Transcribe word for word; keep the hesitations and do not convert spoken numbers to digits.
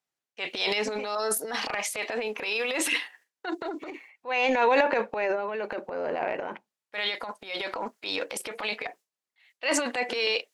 que tienes unos, unas recetas increíbles. Bueno, hago lo que puedo, hago lo que puedo, la verdad. Pero yo confío, yo confío. Es que ponle cuidado. Resulta que